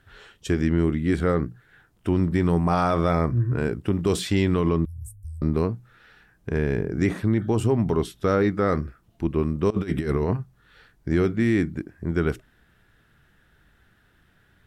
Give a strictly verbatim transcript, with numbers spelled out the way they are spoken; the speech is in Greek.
και δημιουργήσαν τούν την ομάδα, mm-hmm. ε, τούν το σύνολο ε, δείχνει πόσο μπροστά ήταν που τον τότε καιρό, διότι την τελευταία